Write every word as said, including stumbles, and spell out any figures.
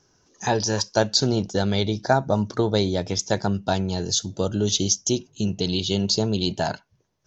Els Estats Units d'Amèrica van proveir aquesta campanya de suport logístic i intel·ligència militar.